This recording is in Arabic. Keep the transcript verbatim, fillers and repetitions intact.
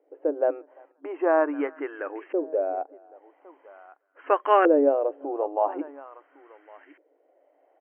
وسلم بجارية له سوداء، فقال: يا رسول الله،